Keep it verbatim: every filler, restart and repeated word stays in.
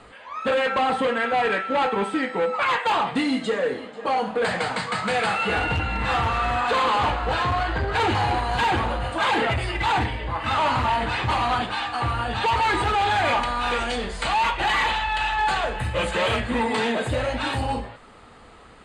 Tres vasos en el aire, cuatro, cinco, ¡mata! D J, Pamplena, Merakia. ¿Cómo dice la letra? Es que eran crew, es que eran crew.